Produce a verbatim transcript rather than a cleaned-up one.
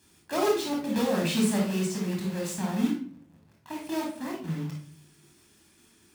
"Go and shut the door," she said hastily to her son. "I feel frightened."